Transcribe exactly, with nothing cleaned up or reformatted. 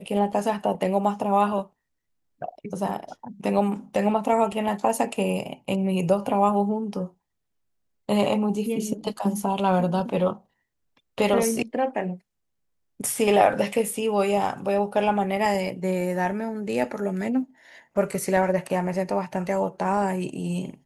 aquí en la casa hasta tengo más trabajo. O sea, tengo, tengo más trabajo aquí en la casa que en mis dos trabajos juntos. Eh, es muy difícil Bien, descansar, la verdad, pero, pero pero sí, trátalo. sí, la verdad es que sí, voy a, voy a buscar la manera de, de darme un día por lo menos, porque sí, la verdad es que ya me siento bastante agotada y,